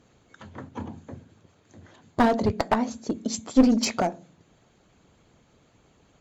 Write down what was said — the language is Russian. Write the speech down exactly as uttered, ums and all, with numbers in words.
патрик asti истеричка